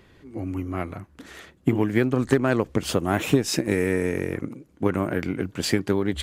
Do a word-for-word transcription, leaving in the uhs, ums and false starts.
o muy mala. Y volviendo al tema de los personajes, eh, bueno, el, el presidente Boric